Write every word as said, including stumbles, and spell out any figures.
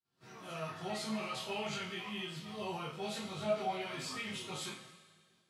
posebno raspoloženi i posebno zadovoljni s tim što se